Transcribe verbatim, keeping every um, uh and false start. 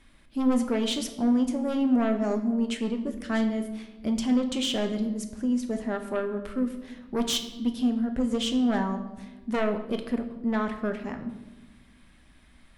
He was gracious only to Lady Morville, whom he treated with kindness, intended to show that he was pleased with her for a reproof which became her position well, though it could not hurt him.